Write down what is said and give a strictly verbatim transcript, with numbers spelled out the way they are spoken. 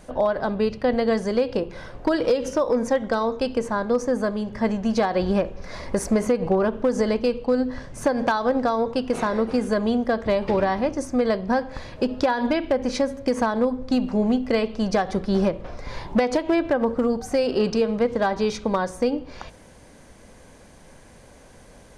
और अंबेडकर नगर जिले के कुल एक सौ उनसठ गाँव के किसानों से जमीन खरीदी जा रही है। इसमें से गोरखपुर जिले के कुल संतावन गाँवों के किसानों की जमीन का क्रय हो रहा है, जिसमें लगभग इक्यानवे प्रतिशत किसानों की भूमि क्रय की जा चुकी है। बैठक में प्रमुख रूप से एडीएम वित्त राजेश कुमार सिंह,